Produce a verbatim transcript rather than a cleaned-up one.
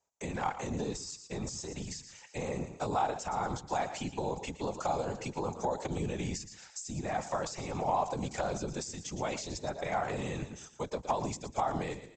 in our, in this in cities. And a lot of times Black people and people of color and people in poor communities see that firsthand more often because of the situations that they are in with the police department